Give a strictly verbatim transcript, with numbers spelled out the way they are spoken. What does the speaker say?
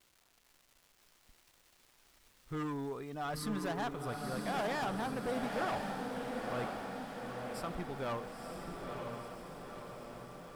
who, you know, as soon as that happens, like, you're like, oh yeah, I'm having a baby girl. Like, some people go,